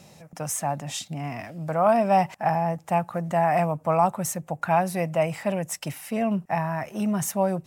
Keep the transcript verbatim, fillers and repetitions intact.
dosadašnje brojeve. E, tako da evo polako se pokazuje da i hrvatski film e, ima svoju